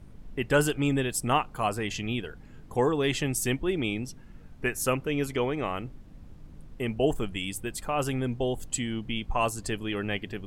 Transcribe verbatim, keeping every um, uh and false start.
It doesn't mean that it's not causation either. Correlation simply means that something is going on in both of these that's causing them both to be positively or negatively